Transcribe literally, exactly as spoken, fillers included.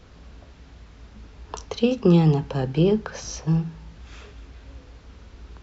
три дня на побег с